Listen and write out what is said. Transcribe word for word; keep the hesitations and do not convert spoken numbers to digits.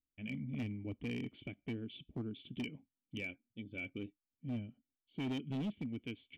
and what they expect their supporters to do. Yeah, exactly. Yeah. So the, the nice thing with this